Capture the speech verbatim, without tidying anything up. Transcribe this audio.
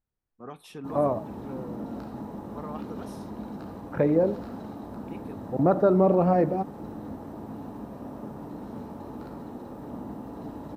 ما رحتش اللوفر اه. غير مره واحده بس. تخيل. ليه كده؟ ومتى المرة هاي بقى؟